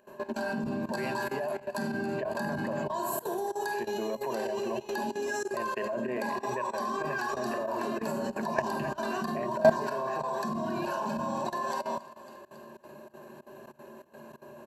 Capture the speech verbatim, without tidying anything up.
Hoy en día ya no tanto, sin duda, por ejemplo, en temas de, de relaciones con trabajos de, te comento, entonces